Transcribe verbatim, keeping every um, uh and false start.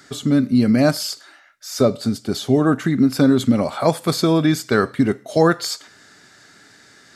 enforcement, E M S, substance disorder treatment centers, mental health facilities, therapeutic courts,